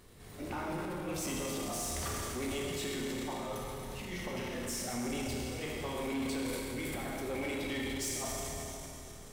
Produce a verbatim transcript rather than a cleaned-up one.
And we see those of us. We need to follow huge projects, and we need to think about them, we need to refactor them, we need to do stuff.